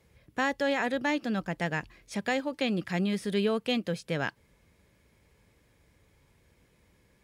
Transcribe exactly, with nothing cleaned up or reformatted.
パートやアルバイトの方が社会保険に加入する要件としては、